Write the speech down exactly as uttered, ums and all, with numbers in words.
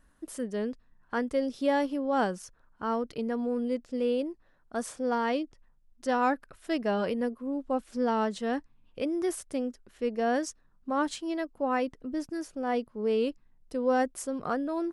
Incident until here he was, out in the moonlit lane, a slight, dark figure in a group of larger, indistinct figures marching in a quiet, businesslike way towards some unknown